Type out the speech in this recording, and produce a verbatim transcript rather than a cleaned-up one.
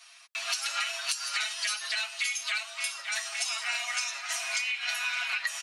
จับจับจริงจับจับพวกเราเรา